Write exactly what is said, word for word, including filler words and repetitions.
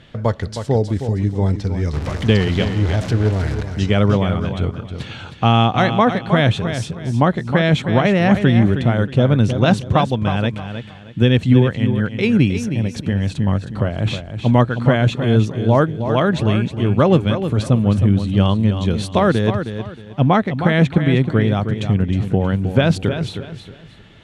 buckets full before you go into the other bucket. There you go. You have to rely on that. You got to rely on that, Joker. Uh, all right, market crashes. Market crash right after you retire, Kevin, is less problematic than if you were in your eighties and experienced a market crash. A market crash is lar largely irrelevant for someone who's young and just started. A market crash can be a great opportunity for investors.